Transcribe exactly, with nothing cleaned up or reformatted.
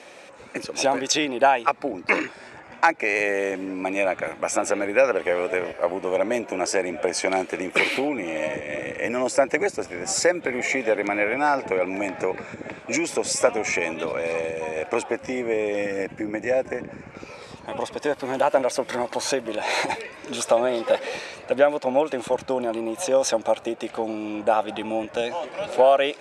Insomma, siamo vicini, dai. Appunto, anche in maniera abbastanza meritata, perché avete avuto veramente una serie impressionante di infortuni e, e nonostante questo siete sempre riusciti a rimanere in alto e al momento giusto state uscendo. E prospettive più immediate? Le prospettive più immediate è andare il prima possibile, giustamente. Abbiamo avuto molti infortuni all'inizio, siamo partiti con Davide Monte fuori,